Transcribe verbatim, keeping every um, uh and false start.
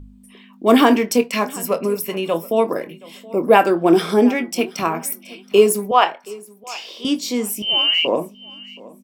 one hundred TikToks is what moves the needle forward, but rather one hundred TikToks is what teaches you